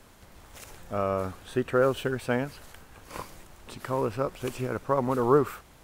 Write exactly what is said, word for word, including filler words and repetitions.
Uh, Sea Trails Sugar Sands. She called us up, said she had a problem with her roof.